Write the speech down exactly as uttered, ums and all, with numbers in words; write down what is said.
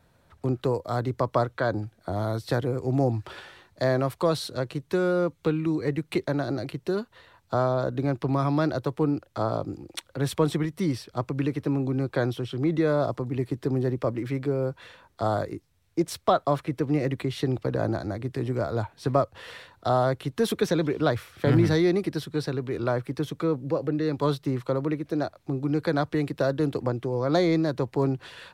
untuk uh, dipaparkan uh, secara umum. And of course uh, kita perlu educate anak-anak kita Uh, dengan pemahaman ataupun um, responsibilities apabila kita menggunakan social media, apabila kita menjadi public figure. Uh, it's part of kita punya education kepada anak-anak kita jugalah. Sebab uh, kita suka celebrate life. Family mm-hmm. saya ni kita suka celebrate life. Kita suka buat benda yang positif. Kalau boleh kita nak menggunakan apa yang kita ada untuk bantu orang lain ataupun